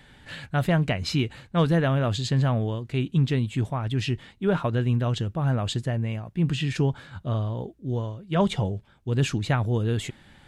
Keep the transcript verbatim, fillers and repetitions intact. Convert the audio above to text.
那非常感谢。那我在两位老师身上我可以印证一句话，就是一位好的领导者包含老师在内啊，并不是说呃我要求我的属下或我的学